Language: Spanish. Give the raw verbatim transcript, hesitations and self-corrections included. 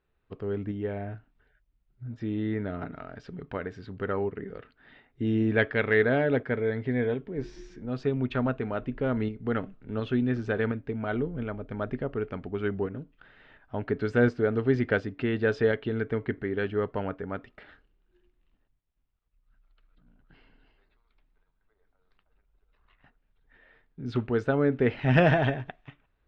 todo el día. Sí, no, no, eso me parece súper aburridor. Y la carrera, la carrera en general, pues, no sé, mucha matemática. A mí, bueno, no soy necesariamente malo en la matemática, pero tampoco soy bueno. Aunque tú estás estudiando física, así que ya sé a quién le tengo que pedir ayuda para matemática. Supuestamente.